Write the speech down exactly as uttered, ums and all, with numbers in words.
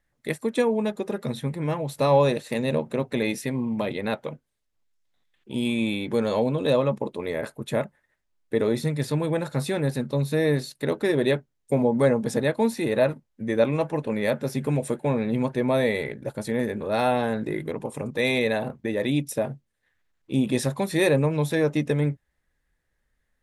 He escuchado una que otra canción que me ha gustado del género, creo que le dicen vallenato. Y bueno, aún no le he dado la oportunidad de escuchar, pero dicen que son muy buenas canciones, entonces creo que debería, como, bueno, empezaría a considerar de darle una oportunidad, así como fue con el mismo tema de las canciones de Nodal, de Grupo Frontera, de Yaritza, y quizás considere, ¿no? No sé, a ti también.